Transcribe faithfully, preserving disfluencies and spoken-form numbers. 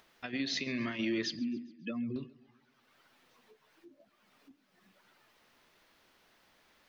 Have you seen my U S B dongle?